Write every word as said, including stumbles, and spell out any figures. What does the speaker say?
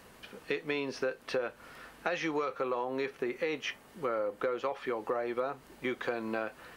It means that uh, as you work along, if the edge uh, goes off your graver, you can uh,